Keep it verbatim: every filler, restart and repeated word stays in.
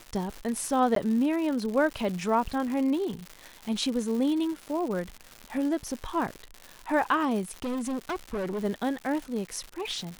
looked up and saw that Miriam's work had dropped on her knee, and she was leaning forward, her lips apart, her eyes gazing upward with an unearthly expression.